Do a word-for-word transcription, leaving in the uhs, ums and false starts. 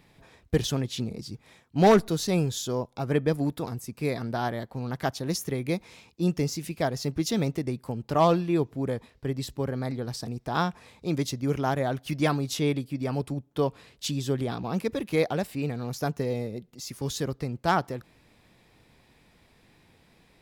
persone cinesi. Molto senso avrebbe avuto, anziché andare con una caccia alle streghe, intensificare semplicemente dei controlli oppure predisporre meglio la sanità, e invece di urlare al chiudiamo i cieli, chiudiamo tutto, ci isoliamo, anche perché alla fine, nonostante si fossero tentate